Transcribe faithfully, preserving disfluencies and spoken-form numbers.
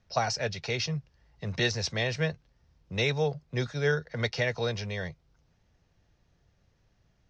class education in business management, naval, nuclear, and mechanical engineering.